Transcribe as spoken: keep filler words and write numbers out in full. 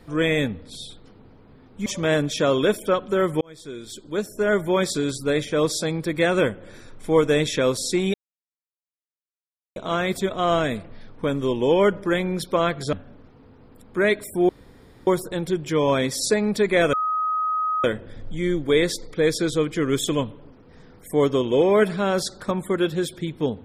reigns. Each men shall lift up their voices, with their voices they shall sing together, for they shall see eye to eye when the Lord brings back Zion. Break forth into joy, sing together, you waste places of Jerusalem, for the Lord has comforted his people.